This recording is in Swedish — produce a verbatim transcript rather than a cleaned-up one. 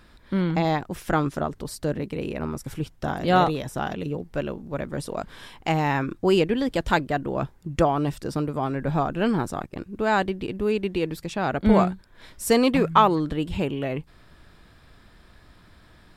Mm. Eh, och framförallt då större grejer om man ska flytta ja. eller resa eller jobb eller whatever så. Eh, och är du lika taggad då dagen efter som du var när du hörde den här saken, då är det det, då är det, det du ska köra på. Mm. Sen är du mm. aldrig heller